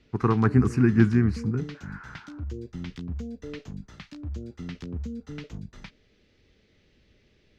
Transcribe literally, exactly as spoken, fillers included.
Fotoğraf makinesiyle gezeceğim içinde.